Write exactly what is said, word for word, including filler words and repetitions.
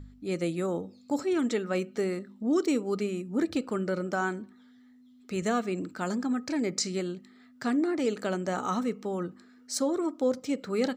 எதையோ குகையொன்றில் வைத்து ஊதி ஊதி உருக்கி கொண்டிருந்தான். பிதாவின் களங்கமற்ற நெற்றியில் கண்ணாடியில் கலந்த ஆவி போல் சோர்வு போர்த்திய துயர